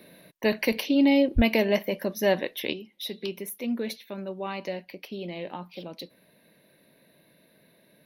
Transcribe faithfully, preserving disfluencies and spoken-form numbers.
The Kokino Megalithic Observatory should be distinguished from the wider Kokino archaeological.